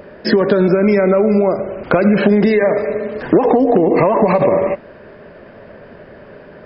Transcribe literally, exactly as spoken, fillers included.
Si wa Tanzania anaumwa, kajifungia. Wako huko, hawako hapa.